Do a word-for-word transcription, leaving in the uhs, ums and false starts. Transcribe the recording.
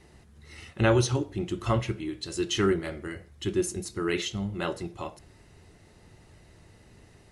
And I was hoping to contribute as a jury member to this inspirational melting pot.